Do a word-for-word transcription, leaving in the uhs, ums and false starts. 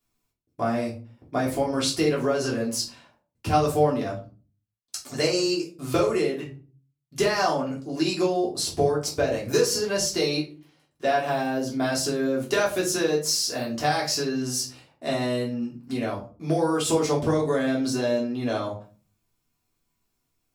my my former state of residence, California, they voted down legal sports betting. This is in a state that has massive deficits and taxes and, you know, more social programs than, you know,